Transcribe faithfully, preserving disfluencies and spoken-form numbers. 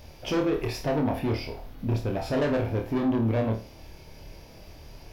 Chove estado mafioso, desde la sala de recepción de un gran hotel.